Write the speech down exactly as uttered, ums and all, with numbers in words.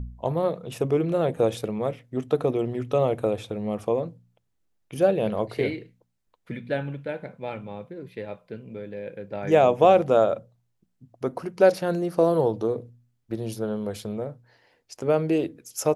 Ama işte bölümden arkadaşlarım var. Yurtta kalıyorum, yurttan arkadaşlarım var falan. Güzel yani, akıyor. Şey, kulüpler mulüpler var mı abi? Şey yaptın böyle, e, dahil Ya olduğun. var da bak, kulüpler şenliği falan oldu birinci dönemin başında. İşte ben bir